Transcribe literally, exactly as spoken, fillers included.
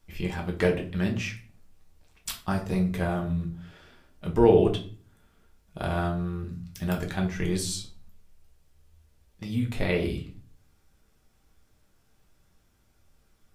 if you have a good image. I think um, abroad, um, in other countries, the U K